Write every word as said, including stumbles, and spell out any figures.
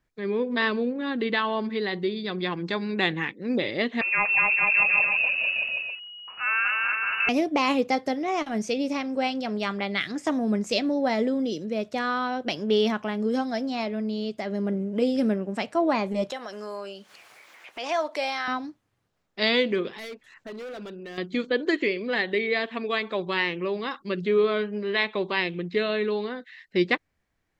Mày muốn ba muốn ờ, đi đâu không hay là đi vòng vòng trong Đà Nẵng để theo? Ngày thứ ba thì tao tính là mình sẽ đi tham quan vòng vòng Đà Nẵng, xong rồi mình sẽ mua quà lưu niệm về cho bạn bè hoặc là người thân ở nhà rồi nè, tại vì mình đi thì mình cũng phải có quà về cho mọi người. Mày thấy ok không? Ê được, ê, hình như là mình ờ, chưa tính tới chuyện là đi ờ, tham quan cầu vàng luôn á, mình chưa ra cầu vàng mình chơi luôn á, thì chắc